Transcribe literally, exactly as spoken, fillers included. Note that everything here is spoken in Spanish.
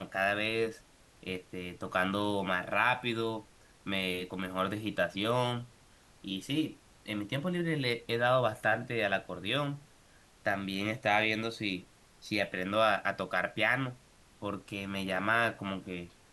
cada vez este, tocando más rápido, me, con mejor digitación. Y sí, en mi tiempo libre le he dado bastante al acordeón. También estaba viendo si, si aprendo a, a tocar piano, porque me llama como que